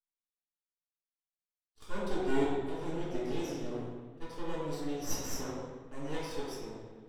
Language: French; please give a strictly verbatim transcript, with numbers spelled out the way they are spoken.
trente-deux avenue des Grésillands, quatre-vingt-douze mille six cents Asnières-sur-Seine